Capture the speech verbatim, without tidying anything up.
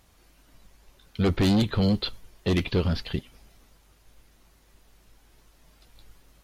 Le pays compte électeurs inscrits.